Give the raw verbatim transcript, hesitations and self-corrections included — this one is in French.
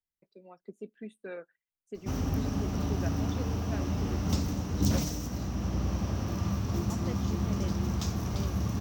Exactement. Est-ce que c'est plus, heu, c'est du coup plus quelque chose à manger tout ça ou c'est des choses que tu fais? En fait, je fais les deux, mais